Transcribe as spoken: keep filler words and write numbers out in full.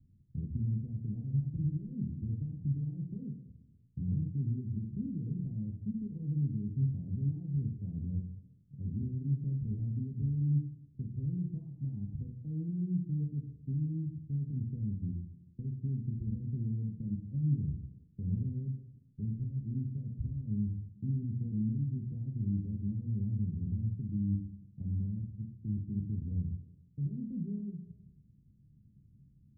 A few months after that, it happens again. It goes back to July first. And eventually he is recruited by a secret organization called the Lazarus Project. As you heard in the clip, they have the ability to turn the clock back, but only for extreme circumstances, basically to prevent the world from ending. So in other words, they can't reset time even for major tragedies like nine eleven. It has to be a mass extinction event. But then for George,